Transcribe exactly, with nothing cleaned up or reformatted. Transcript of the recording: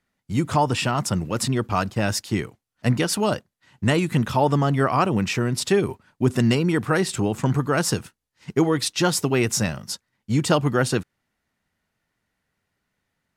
You call the shots on what's in your podcast queue. And guess what? Now you can call them on your auto insurance too with the Name Your Price tool from Progressive. It works just the way it sounds. You tell Progressive.